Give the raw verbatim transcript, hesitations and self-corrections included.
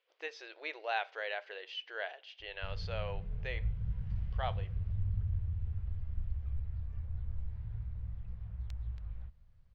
this is, we left right after they stretched, you know, so they probably...